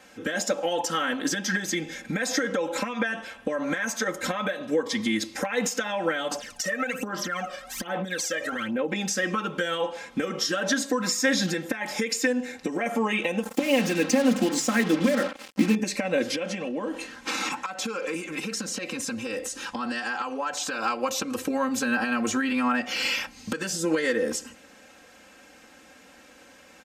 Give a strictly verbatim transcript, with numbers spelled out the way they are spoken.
The best of all time is introducing Mestre do Combat, or Master of Combat in Portuguese. Pride style rounds, ten minute first round, five minute second round. No being saved by the bell, no judges for decisions. In fact, Hickson, the referee, and the fans in attendance will decide the winner. You think this kind of judging will work? I took Hickson's taking some hits on that. I watched uh, I watched some of the forums and, and I was reading on it, but this is the way it is.